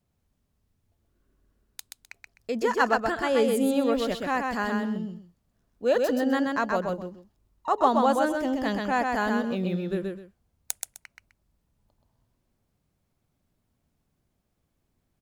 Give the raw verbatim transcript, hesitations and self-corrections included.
Eja abaka yezin rohye krataa no mu. Wetu nenan abodo. Obombozen kankan krataa no enwimber.